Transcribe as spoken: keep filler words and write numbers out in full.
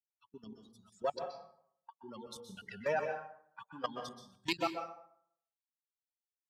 Hakuna mtu tunafuata, hakuna mtu tunakemea, hakuna mtu tunapiga.